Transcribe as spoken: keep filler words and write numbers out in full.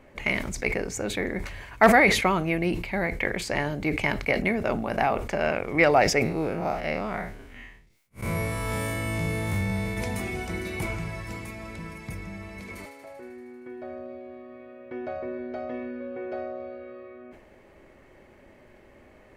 hands, because those are, are very strong, unique characters, and you can't get near them without uh, realizing who they are.